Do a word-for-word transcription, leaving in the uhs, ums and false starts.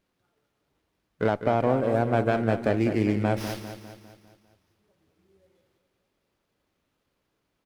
La parole est à Madame Nathalie Elimas.